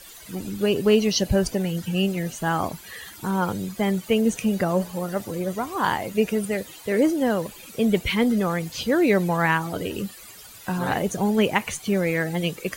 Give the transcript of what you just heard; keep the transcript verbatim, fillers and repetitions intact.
ways you're supposed to maintain yourself, um, then things can go horribly awry, because there there is no independent or interior morality. Uh, right. It's only exterior and